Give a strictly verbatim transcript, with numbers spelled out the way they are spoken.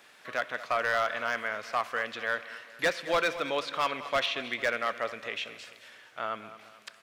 Arquitecta Cloudera, and I'm a software engineer. Guess what is the most common question we get in our presentations? Um,